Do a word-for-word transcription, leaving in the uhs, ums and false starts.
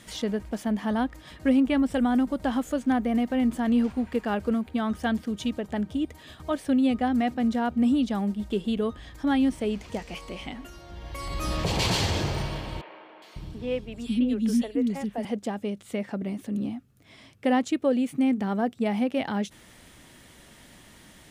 शिद्दत पसंद हलाक, रोहिंग्या मुसलमानों को तहफ़्फ़ुज़ न देने पर इंसानी हुकूक के कारकुनों की ऑंग सान सूची पर तनकीद, और सुनिएगा मैं पंजाब नहीं जाऊंगी के हीरो हुमायूं सईद क्या कहते हैं। ये बीबीसी उर्दू सर्विस है। फरहत जावेद से खबरें सुनिए। कराची पुलिस ने दावा किया है कि आज